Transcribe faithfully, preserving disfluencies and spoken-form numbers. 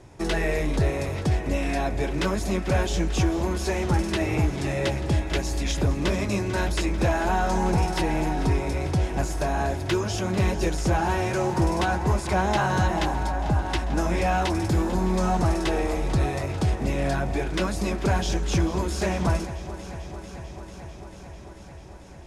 Лейле, не обернусь, не прошепчу, say my name, yeah. Прости, что мы не навсегда улетели. Оставь душу, не терзай, руку отпускай. Но я уйду, oh my lady. Не обернусь, не прошепчу, say my